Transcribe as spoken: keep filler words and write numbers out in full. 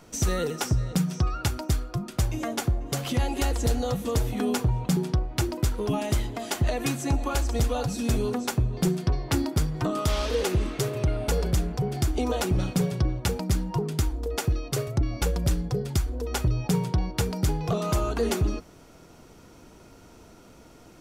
Says, yeah, can't get enough of you. Why? Everything points me back to you. Oh, yeah. Ima, ima.